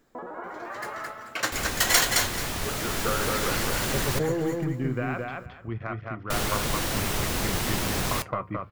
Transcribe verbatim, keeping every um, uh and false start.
Before we can do that, we have to wrap up.